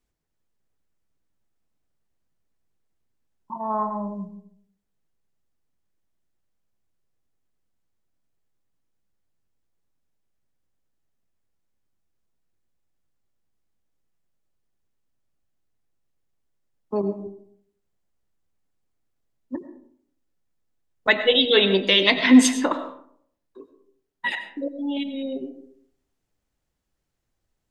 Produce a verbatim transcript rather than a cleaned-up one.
ああ、うん。バッテリー鳥みたいな感じの。へえ。